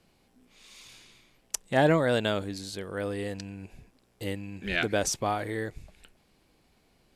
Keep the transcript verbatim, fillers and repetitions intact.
Yeah, I don't really know who's really in in yeah. the best spot here.